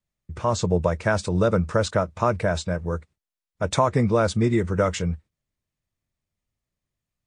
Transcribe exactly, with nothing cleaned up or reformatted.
Possible by Cast eleven Prescott Podcast Network, a Talking Glass Media production.